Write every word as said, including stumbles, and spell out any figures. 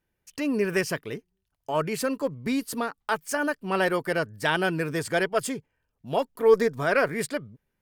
casting निर्देशकले अडिसनको बिचमा अचानक मलाई रोकेर जान निर्देश गरेपछि म क्रोधित भएर रिसले